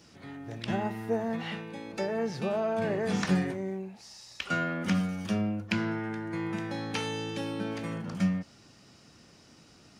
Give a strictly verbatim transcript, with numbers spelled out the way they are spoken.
Then nothing is what it seems.